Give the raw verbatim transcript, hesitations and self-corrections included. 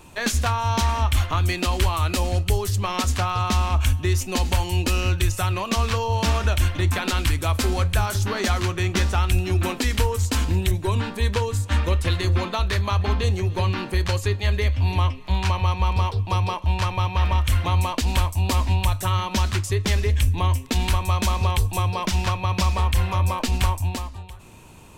I me no want no bushmaster. This no bungle, this a no no load. The cannon bigger for dash where you road and get a new gun fi bus, new gun fi bus. Go tell the world that them about the new gun fi bus. It name the mama mama mama mama mama mama mama mama mathematics. It name the mama mama mama mama mama mama mama mama.